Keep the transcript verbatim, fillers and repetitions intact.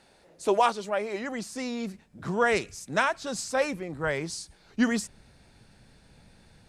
So watch this right here. You receive grace, not just saving grace. You receive